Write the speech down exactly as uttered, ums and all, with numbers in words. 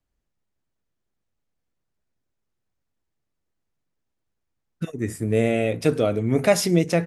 そうですね。ちょっとあの、昔めちゃ